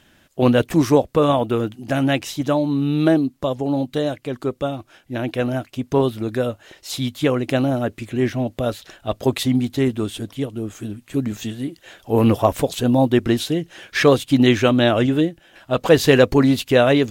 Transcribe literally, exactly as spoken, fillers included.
On a toujours peur de, d'un accident, même pas volontaire, quelque part. Il y a un canard qui pose, le gars, s'il tire les canards et puis que les gens passent à proximité de ce tir de, de, du fusil, on aura forcément des blessés, chose qui n'est jamais arrivée. Après, c'est la police qui arrive,